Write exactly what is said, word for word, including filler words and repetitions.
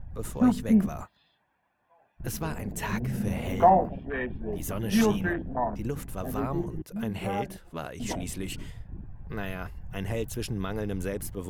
bevor ich weg war. Es war ein Tag für Helden. Die Sonne schien, die Luft war warm und ein Held war ich schließlich. Naja, ein Held zwischen mangelndem Selbstbewusstsein